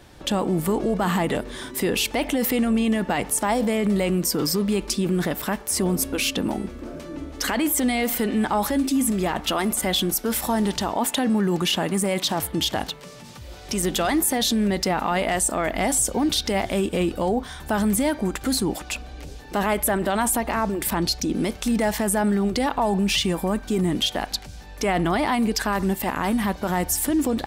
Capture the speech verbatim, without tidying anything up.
Doktor Uwe Oberheide für Speckle-Phänomene bei zwei Wellenlängen zur subjektiven Refraktionsbestimmung. Traditionell finden auch in diesem Jahr Joint Sessions befreundeter ophthalmologischer Gesellschaften statt. Diese Joint Session mit der I S R S und der A A O waren sehr gut besucht. Bereits am Donnerstagabend fand die Mitgliederversammlung der Augenchirurginnen statt. Der neu eingetragene Verein hat bereits fünfundachtzig